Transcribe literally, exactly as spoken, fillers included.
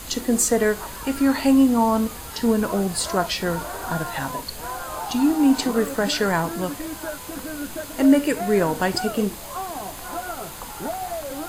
to consider if you're hanging on to an old structure out of habit. Do you need to refresh your outlook and make it real by taking